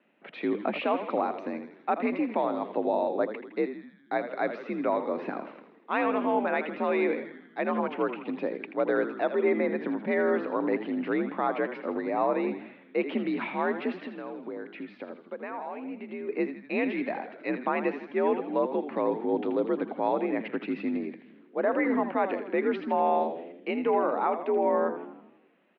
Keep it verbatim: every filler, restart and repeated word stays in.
to a shelf collapsing, a painting falling off the wall. Like, it, I've, I've seen it all go south. I own a home, and I can tell you, I know how much work it can take. Whether it's everyday maintenance and repairs or making dream projects a reality, it can be hard just to know where to start. But now all you need to do is Angie that and find a skilled local pro who will deliver the quality and expertise you need. Whatever your home project, big or small, indoor or outdoor,